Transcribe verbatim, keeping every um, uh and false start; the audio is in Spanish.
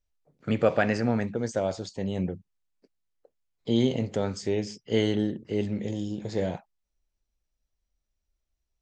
Mi papá en ese momento me estaba sosteniendo y entonces él, él, él, o sea,